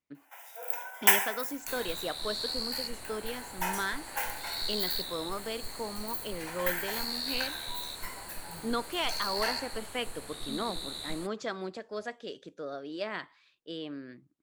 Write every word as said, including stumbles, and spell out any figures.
En estas dos historias, y apuesto que hay muchas historias más en las que podemos ver cómo el rol de la mujer, no que ahora sea perfecto, porque no, porque hay mucha, mucha cosa que, que todavía em,